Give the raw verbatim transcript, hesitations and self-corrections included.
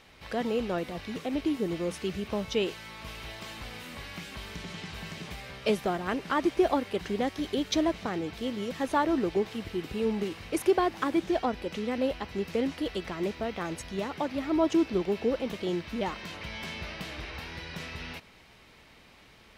करने नोएडा की Amity university भी पहुंचे। इस दौरान आदित्य और कैटरीना की एक झलक पाने के लिए हजारों लोगों की भीड़ भी उमड़ी। इसके बाद आदित्य और कैटरीना ने अपनी फिल्म के एक गाने पर डांस किया और यहाँ मौजूद लोगों को एंटरटेन किया।